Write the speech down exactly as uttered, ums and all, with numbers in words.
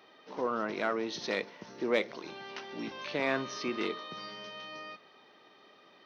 coronary arteries uh, directly. We can see the